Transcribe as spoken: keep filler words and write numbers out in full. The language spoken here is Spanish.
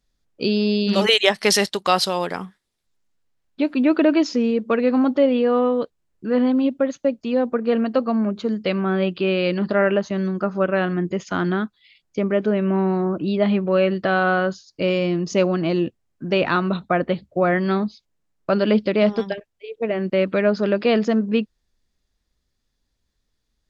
¿Vos Y dirías que ese es tu caso ahora? yo, yo creo que sí, porque como te digo, desde mi perspectiva, porque él me tocó mucho el tema de que nuestra relación nunca fue realmente sana, siempre tuvimos idas y vueltas, eh, según él, de ambas partes cuernos, cuando la historia es Ujú. totalmente diferente, pero solo que él se